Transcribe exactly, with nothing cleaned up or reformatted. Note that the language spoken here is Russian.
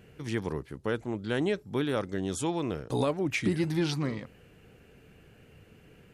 в Европе. Поэтому для них были организованы... Плавучие. Передвижные.